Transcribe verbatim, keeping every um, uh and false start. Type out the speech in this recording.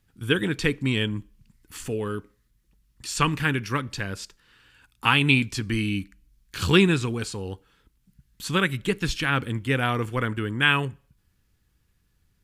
they're going to take me in for some kind of drug test. I need to be clean as a whistle so that I could get this job and get out of what I'm doing now.